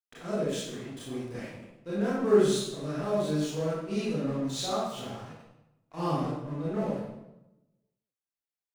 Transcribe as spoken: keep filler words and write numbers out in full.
other streets, we think. The numbers of the houses run even on the south side, odd on the north.